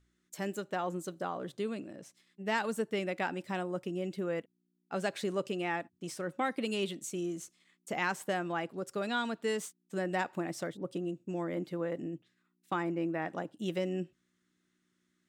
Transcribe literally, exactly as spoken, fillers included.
tens of thousands of dollars doing this. That was the thing that got me kind of looking into it. I was actually looking at these sort of marketing agencies to ask them, like, what's going on with this? So then at that point, I started looking more into it and finding that, like, even